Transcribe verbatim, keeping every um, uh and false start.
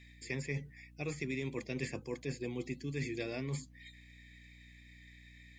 ha recibido importantes aportes de multitud de ciudadanos